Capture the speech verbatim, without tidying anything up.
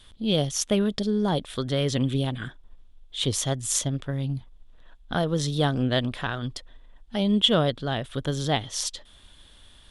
"Yes, they were delightful days in Vienna," she said, simpering. "I was young then, Count. I enjoyed life with a zest."